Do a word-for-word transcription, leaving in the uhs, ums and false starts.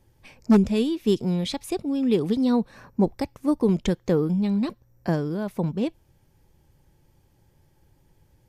Nhìn thấy việc sắp xếp nguyên liệu với nhau một cách vô cùng trật tự ngăn nắp ở phòng bếp.